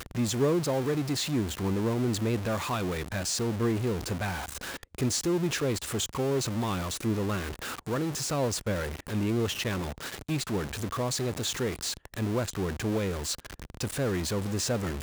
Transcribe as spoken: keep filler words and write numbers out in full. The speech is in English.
These roads, already disused when the Romans made their highway past Silbury Hill to Bath, can still be traced for scores of miles through the land, running to Salisbury and the English Channel, eastward to the crossing at the Straits, and westward to Wales, to ferries over the Severn,